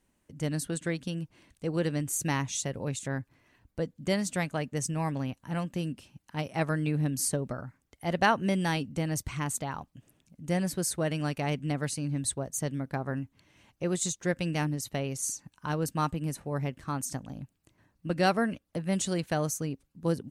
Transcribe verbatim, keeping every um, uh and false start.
Dennis was drinking, they would have been smashed, said Oyster. But Dennis drank like this normally. I don't think I ever knew him sober. At about midnight, Dennis passed out. Dennis was sweating like I had never seen him sweat, said McGovern. It was just dripping down his face. I was mopping his forehead constantly. McGovern eventually fell asleep. Was